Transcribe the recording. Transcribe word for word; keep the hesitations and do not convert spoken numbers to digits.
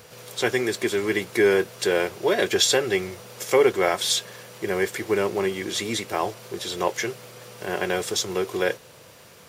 So I think this gives a really good uh, way of just sending photographs, you know, if people don't want to use EasyPal, which is an option. Uh, I know for some local